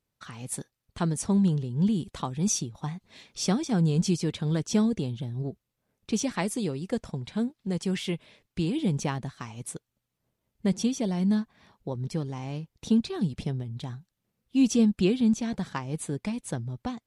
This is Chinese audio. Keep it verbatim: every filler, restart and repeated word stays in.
孩子，他们聪明伶俐，讨人喜欢，小小年纪就成了焦点人物。这些孩子有一个统称，那就是别人家的孩子。那接下来呢，我们就来听这样一篇文章：遇见别人家的孩子该怎么办？